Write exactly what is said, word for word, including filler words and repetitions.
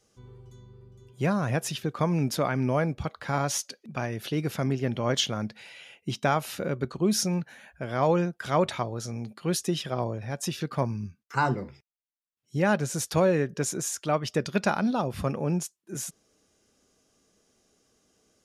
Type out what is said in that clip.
Ja, herzlich willkommen zu einem neuen Podcast bei Pflegefamilien Deutschland. Ich darf äh, begrüßen Raul Krauthausen. Grüß dich, Raul. Herzlich willkommen. Hallo. Ja, das ist toll. Das ist, glaube ich, der dritte Anlauf von uns. Es